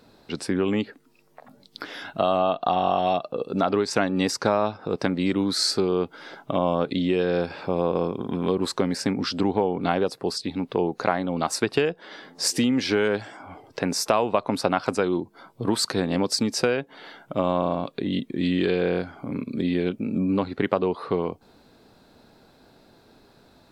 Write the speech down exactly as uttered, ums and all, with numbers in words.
že civilných. A na druhej strane dneska ten vírus je Rusko, myslím, už druhou najviac postihnutou krajinou na svete, s tým, že ten stav, v akom sa nachádzajú ruské nemocnice, je, je v mnohých prípadoch